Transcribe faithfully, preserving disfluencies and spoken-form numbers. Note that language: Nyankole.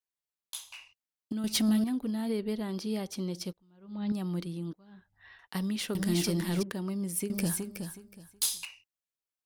Nookimanya ngu naareeba erangi ya kinekye kumara omwanya muraingwa, amiisho gangye niharugamu emiziga?